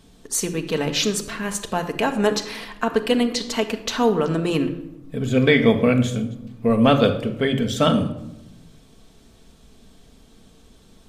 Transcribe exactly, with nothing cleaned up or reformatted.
See, regulations passed by the government are beginning to take a toll on the men. It was illegal, for instance, for a mother to beat her son.